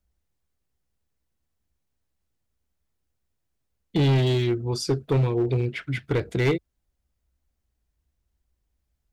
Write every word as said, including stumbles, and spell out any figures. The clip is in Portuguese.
E você toma algum tipo de pré-treino?